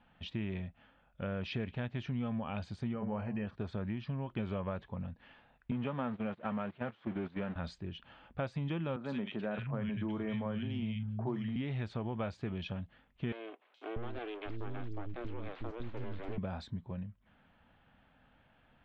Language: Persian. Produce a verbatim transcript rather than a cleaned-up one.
شرکتشون یا مؤسسه یا واحد اقتصادیشون رو قضاوت کنن. اینجا منظور از عملکرد سود و زیان هستش. پس اینجا لازمه که در پایان دوره مالی کلیه حسابا بسته بشن که ما در این قسمت از پادکست رو حساب سود و زیان بحث میکنیم.